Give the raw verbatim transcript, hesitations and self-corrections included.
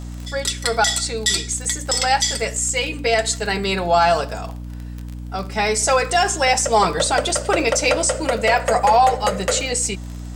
fridge for about two weeks. This is the last of that same batch that I made a while ago. Okay, so it does last longer. So I'm just putting a tablespoon of that for all of the chia seeds.